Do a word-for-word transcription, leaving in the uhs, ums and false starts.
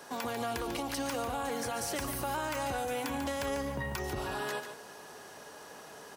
When I look into your eyes, I see fire in there.